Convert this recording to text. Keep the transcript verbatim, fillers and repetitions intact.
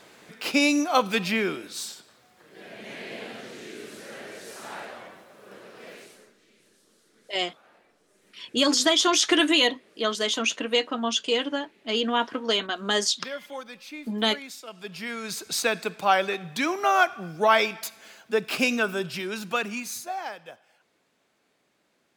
King of the Jews. É. E eles deixam escrever, eles deixam escrever com a mão esquerda, aí não há problema, mas Therefore the chief priests of the Jews said to Pilate, do not write the King of the Jews, but he said